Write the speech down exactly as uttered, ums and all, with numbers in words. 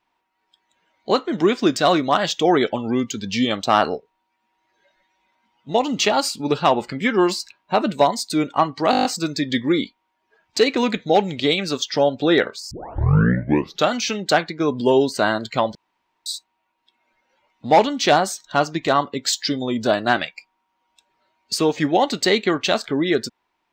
Let me briefly tell you my story en route to the G M title. Modern chess, with the help of computers, have advanced to an unprecedented degree. Take a look at modern games of strong players, with tension, tactical blows and complex. Modern chess has become extremely dynamic. So if you want to take your chess career to